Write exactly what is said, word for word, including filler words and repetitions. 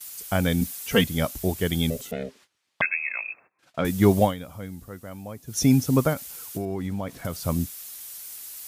and then trading up or getting into. I mean, your Wine at Home program might have seen some of that, or you might have some